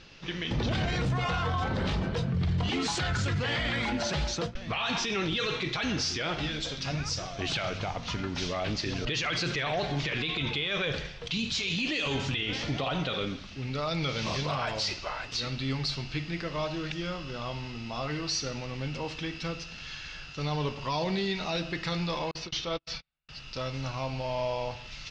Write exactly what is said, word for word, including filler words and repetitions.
Wahnsinn, und hier wird getanzt, ja? Hier ist der Tanzsaal. Das ist ja der absolute Wahnsinn. Das ist also der Ort, wo der legendäre D J Hille auflegt, unter anderem. Unter anderem, oh, genau. Wahnsinn, Wahnsinn. Wir haben die Jungs vom Picknicker-Radio hier, wir haben Marius, der ein Monument aufgelegt hat. Dann haben wir der Brownie, ein altbekannter aus der Stadt. Dann haben wir